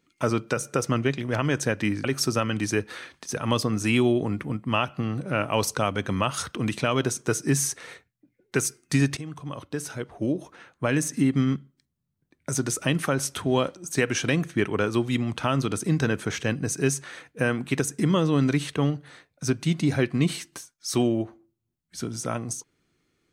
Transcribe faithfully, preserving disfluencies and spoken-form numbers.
Also, dass, dass man wirklich, wir haben jetzt ja die Alex zusammen diese, diese Amazon S E O und, und Markenausgabe äh, gemacht. Und ich glaube, dass, das ist, dass diese Themen kommen auch deshalb hoch, weil es eben, also das Einfallstor sehr beschränkt wird oder so wie momentan so das Internetverständnis ist, ähm, geht das immer so in Richtung, also die, die halt nicht so, wie soll ich sagen,